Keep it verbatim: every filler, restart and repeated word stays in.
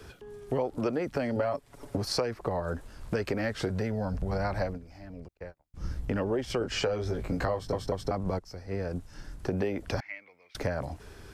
Well, the neat thing about with Safeguard, they can actually deworm without having to handle the cattle. You know, research shows that it can cost us five bucks a head to de to handle those cattle.